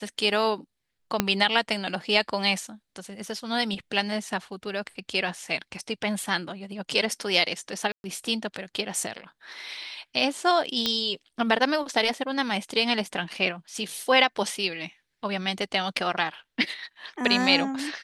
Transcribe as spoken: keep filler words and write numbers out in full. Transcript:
Entonces quiero combinar la tecnología con eso. Entonces ese es uno de mis planes a futuro que quiero hacer, que estoy pensando. Yo digo, quiero estudiar esto, es algo distinto, pero quiero hacerlo. Eso y en verdad me gustaría hacer una maestría en el extranjero, si fuera posible. Obviamente tengo que ahorrar primero, Ah,